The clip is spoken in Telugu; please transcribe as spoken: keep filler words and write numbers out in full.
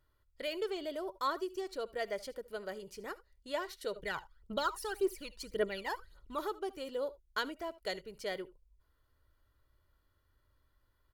రెండువేలలో ఆదిత్య చోప్రా దర్శకత్వం వహించిన యాష్ చోప్రా బాక్సాఫీస్ హిట్ చిత్రమైన మొహబ్బతేలో అమితాబ్ కనిపించారు.